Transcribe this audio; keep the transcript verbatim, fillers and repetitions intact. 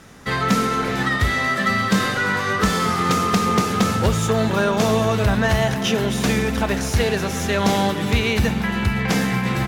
Aux sombres héros de la mer qui ont su traverser les océans du vide,